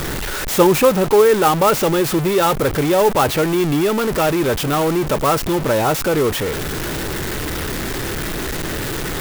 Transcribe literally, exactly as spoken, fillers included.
સંશોધકોએ લાંબા સમય સુધી આ પ્રક્રિયાઓ પાછળની નિયમનકારી રચનાઓની તપાસનો પ્રયાસ કર્યો છે.